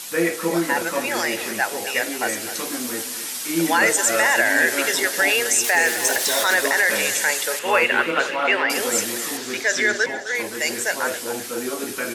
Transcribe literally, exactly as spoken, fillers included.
They have a feeling that will be unpleasant. And why does this matter? Because your brain spends a ton of energy trying to avoid unpleasant feelings because your little brain thinks that unpleasant